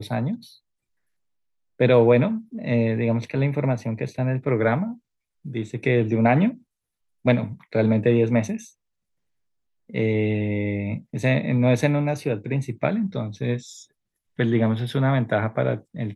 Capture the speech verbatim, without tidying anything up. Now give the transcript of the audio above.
años. Pero bueno, eh, digamos que la información que está en el programa dice que es de un año. Bueno, realmente diez meses. Eh, ese, no es en una ciudad principal, entonces, pues digamos, es una ventaja para el